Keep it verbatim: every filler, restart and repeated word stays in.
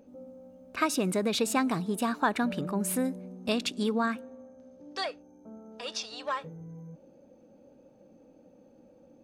他选择的是香港一家化妆品公司 H E Y。 对， H E Y。